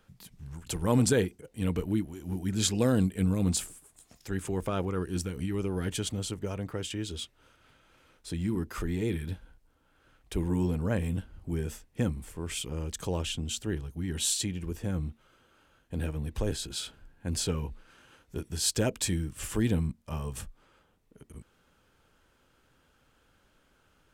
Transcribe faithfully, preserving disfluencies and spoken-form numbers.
to Romans eight, you know, but we, we we just learned in Romans three, four, five, whatever, is that you are the righteousness of God in Christ Jesus. So you were created to rule and reign with him. First, uh, it's Colossians three, like we are seated with him in heavenly places. And so the the step to freedom of